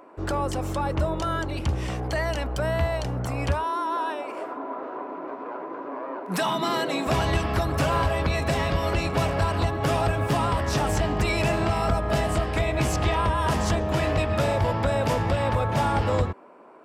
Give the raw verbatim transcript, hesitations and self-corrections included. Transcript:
Cosa fai domani? Te ne pentirai. Domani voglio incontrare i miei demoni, guardarli ancora in faccia, sentire il loro peso che mi schiaccia, e quindi bevo, bevo, bevo e vado.